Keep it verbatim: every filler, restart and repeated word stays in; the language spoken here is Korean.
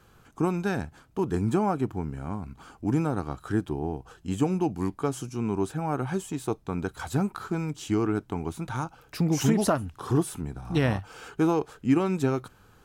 그런데 또 냉정하게 보면 우리나라가 그래도 이 정도 물가 수준으로 생활을 할 수 있었던 데 가장 큰 기여를 했던 것은 다 중국, 중국 수입산. 그렇습니다. 예. 그래서 이런 제가